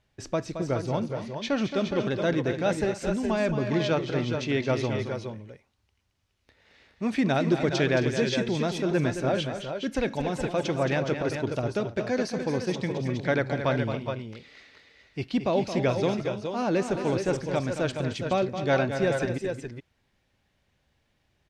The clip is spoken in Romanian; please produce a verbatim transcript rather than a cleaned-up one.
spații cu gazon și ajutăm proprietarii de case să nu mai aibă grija trăiniciei gazonului. În final, după ce realizezi și tu un astfel de mesaj, îți recomand să faci o variantă prescurtată pe care să o folosești în comunicarea companiei. Echipa Oxigazon a ales să folosească ca mesaj principal garanția serviciului.